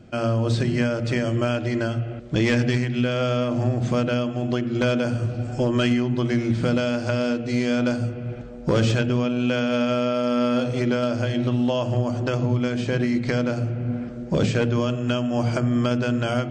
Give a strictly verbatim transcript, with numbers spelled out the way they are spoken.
وسيئات أعمالنا من يهده الله فلا مضل له ومن يضلل فلا هادي له وأشهد أن لا إله إلا الله وحده لا شريك له وأشهد أن محمدا عبده